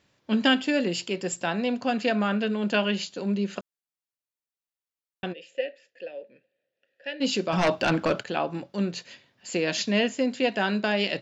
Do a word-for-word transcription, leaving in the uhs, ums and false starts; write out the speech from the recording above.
Und natürlich geht es dann im Konfirmandenunterricht um die Frage, kann ich selbst glauben? Kann ich überhaupt an Gott glauben? Und sehr schnell sind wir dann bei